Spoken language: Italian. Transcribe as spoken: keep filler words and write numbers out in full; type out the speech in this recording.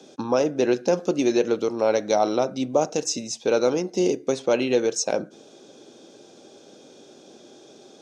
Ma ebbero il tempo di vederlo tornare a galla, di battersi disperatamente e poi sparire per sempre.